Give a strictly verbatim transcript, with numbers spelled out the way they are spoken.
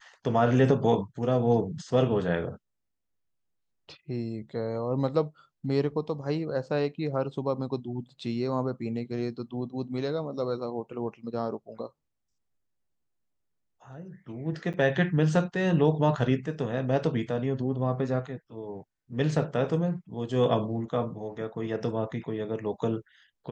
तुम्हारे लिए तो बहु- पूरा वो स्वर्ग हो जाएगा। ठीक है। और मतलब मेरे को तो भाई ऐसा है कि हर सुबह मेरे को दूध चाहिए वहां पे पीने के लिए, तो दूध वूध मिलेगा मतलब ऐसा होटल होटल में जहाँ रुकूंगा? भाई दूध के पैकेट मिल सकते हैं, लोग वहाँ खरीदते तो हैं, मैं तो पीता नहीं हूँ दूध वहां पे जाके, तो मिल सकता है तुम्हें वो जो अमूल का हो गया कोई, या तो वहाँ की कोई अगर लोकल